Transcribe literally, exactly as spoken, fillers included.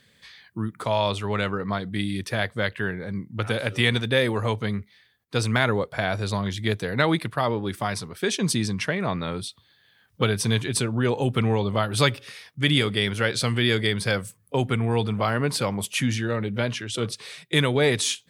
root cause or whatever it might be, attack vector. And, and but the, at the end of the day, we're hoping doesn't matter what path as long as you get there. Now we could probably find some efficiencies and train on those, but it's an it's a real open world environment. It's like video games, right? Some video games have open world environments, so almost choose your own adventure. So it's in a way, it's